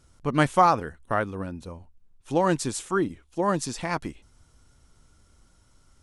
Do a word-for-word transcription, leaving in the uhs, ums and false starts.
"But my father," cried Lorenzo. "Florence is free. Florence is happy."